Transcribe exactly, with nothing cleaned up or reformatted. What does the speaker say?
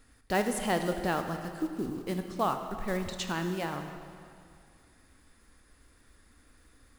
Diva's head looked out like a cuckoo in a clock preparing to chime the hour.